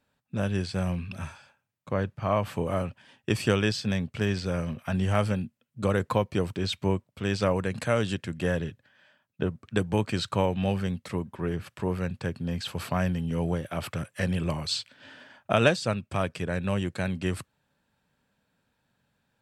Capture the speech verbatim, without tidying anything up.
That is um quite powerful. Uh, if you're listening, please, uh, and you haven't got a copy of this book, please, I would encourage you to get it. The the book is called Moving Through Grief, Proven Techniques for Finding Your Way After Any Loss. Uh, let's unpack it. I know you can't give